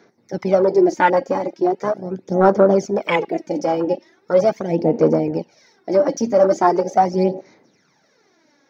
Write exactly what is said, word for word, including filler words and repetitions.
तो फिर हमने जो मसाला तैयार किया था वो हम थोड़ा थोड़ा इसमें ऐड करते जाएंगे और इसे फ्राई करते जाएंगे। और जब अच्छी तरह मसाले के साथ ये